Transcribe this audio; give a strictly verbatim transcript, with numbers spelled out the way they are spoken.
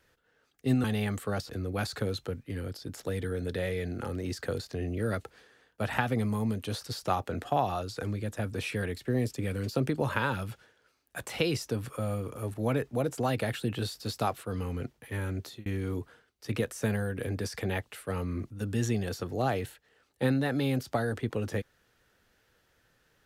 in nine a.m. for us in the West Coast, but you know it's it's later in the day and on the East Coast and in Europe. But having a moment just to stop and pause, and we get to have this shared experience together. And some people have a taste of of, of what it what it's like actually just to stop for a moment and to to get centered and disconnect from the busyness of life. And that may inspire people to take